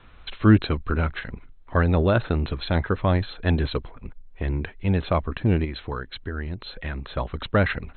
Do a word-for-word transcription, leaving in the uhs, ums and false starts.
fruits of production are in the lessons of sacrifice and discipline, and in its opportunities for experience and self-expression.